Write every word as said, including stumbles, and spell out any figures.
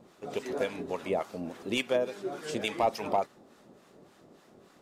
că putem vorbi acum liber și din patru în patru.